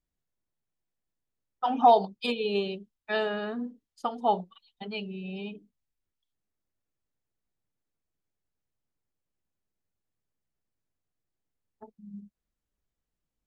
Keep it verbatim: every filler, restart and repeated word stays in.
ทรงผมอีกเออทรงผมอย่างนั้นอย่างนี้